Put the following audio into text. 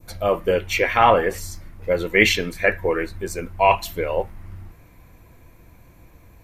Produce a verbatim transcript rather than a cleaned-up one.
of the Chehalis Reservation's headquarters is in Oakville.